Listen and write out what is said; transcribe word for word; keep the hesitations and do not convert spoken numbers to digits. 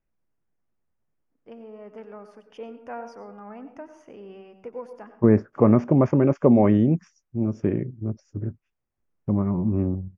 eh, de los ochentas o noventas, eh, ¿te gusta? Pues conozco más o menos como Inks, no sé, no sé, como, mm,